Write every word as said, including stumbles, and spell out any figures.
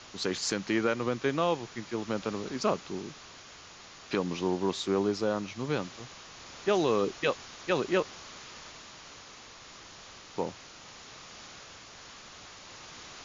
o sexto sentido é noventa e nove, o quinto elemento é noventa e nove. Exato. Filmes do Bruce Willis é anos noventa. Ele, ele, ele, ele... Bom.